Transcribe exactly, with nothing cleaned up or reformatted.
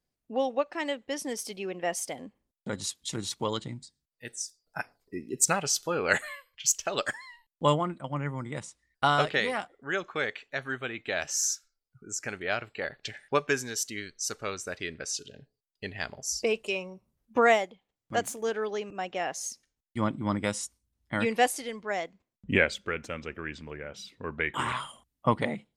Well, what kind of business did you invest in? Should I just, should I just spoil it, James? It's uh, it's not a spoiler. Just tell her. Well, I want I want everyone to guess. Uh, okay, yeah. Real quick, everybody guess. This is going to be out of character. What business do you suppose that he invested in? In Hamels? Baking. Bread. That's literally my guess. You want you want to guess, Eric? You invested in bread. Yes, bread sounds like a reasonable guess. Or bakery. Wow. Okay.